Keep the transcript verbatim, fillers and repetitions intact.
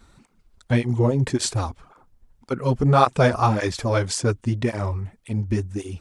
I am going to stop, but open not thy eyes till I have set thee down and bid thee.